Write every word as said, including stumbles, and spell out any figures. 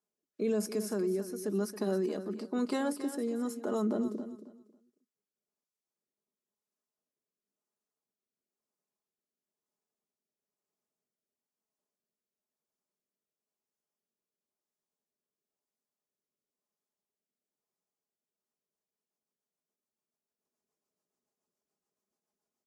Y las quesadillas, hacerlas cada día, porque como que las quesadillas no se tardan tanto.